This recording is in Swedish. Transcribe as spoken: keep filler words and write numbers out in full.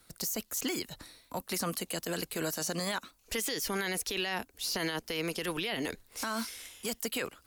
sexliv och liksom tycker att det är väldigt kul att testa nya. Precis, hon och hennes kille känner att det är mycket roligare nu. Ja, jättekul.